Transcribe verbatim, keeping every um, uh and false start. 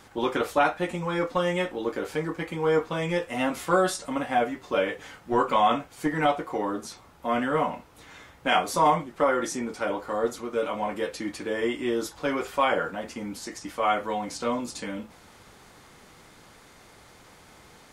We'll look at a flat picking way of playing it, we'll look at a finger picking way of playing it, and first I'm going to have you play, work on figuring out the chords on your own. Now, the song, you've probably already seen the title cards that I want to get to today, is Play With Fire, nineteen sixty-five Rolling Stones tune.